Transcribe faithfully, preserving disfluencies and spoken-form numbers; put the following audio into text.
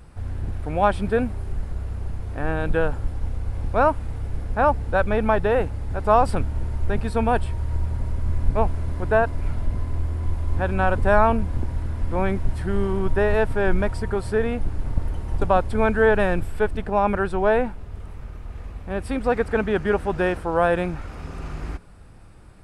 from Washington, and uh, well, hell, that made my day. That's awesome. Thank you so much. Well, with that, heading out of town, going to D F, Mexico City. It's about two hundred fifty kilometers away, and it seems like it's going to be a beautiful day for riding.